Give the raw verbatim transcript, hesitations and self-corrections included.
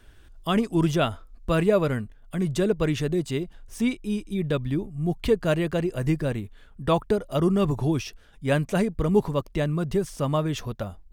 आणि ऊर्जा, पर्यावरण आणि जल परिषदेचे सीइइडब्ल्यू मुख्य कार्यकारी अधिकारी डॉक्टर अरुनभ घोष यांचाही प्रमुख वक्त्यांमध्ये समावेश होता.